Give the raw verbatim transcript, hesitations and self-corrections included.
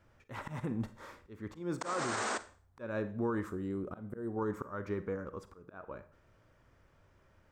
And if your team is garbage, then I worry for you. I'm very worried for R J Barrett, let's put it that way.